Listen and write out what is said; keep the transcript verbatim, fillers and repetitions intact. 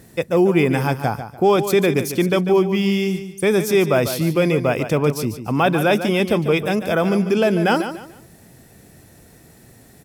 ya ɗaure na haka, kowace daga cikin dabbobi sai ta ce ba shi ba ne ba ita ba ce, amma da zakin ya tambayi ɗan ƙaramin dilan nan